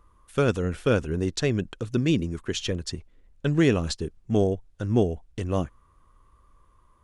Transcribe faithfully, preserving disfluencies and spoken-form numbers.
further and further in the attainment of the meaning of Christianity, and realized it more and more in life.